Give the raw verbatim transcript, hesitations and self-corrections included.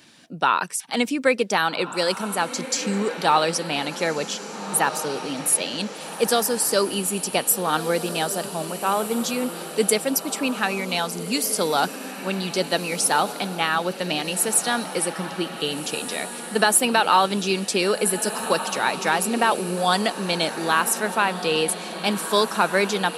box. And if you break it down, it really comes out to two dollars a manicure, which is absolutely insane. It's also so easy to get salon-worthy nails at home with Olive and June. The difference between how your nails used to look when you did them yourself and now with the Mani system is a complete game changer. The best thing about Olive and June too is it's a quick dry. Dries in about one minute, lasts for five days, and full coverage in up